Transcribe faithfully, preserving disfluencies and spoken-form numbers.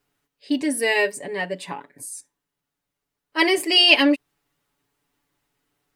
He deserves another chance. Honestly, I'm